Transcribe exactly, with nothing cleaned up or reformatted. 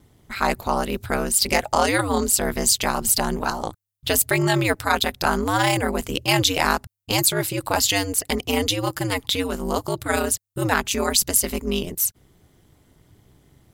high-quality pros to get all your home service jobs done well. Just bring them your project online or with the Angie app, answer a few questions, and Angie will connect you with local pros who match your specific needs.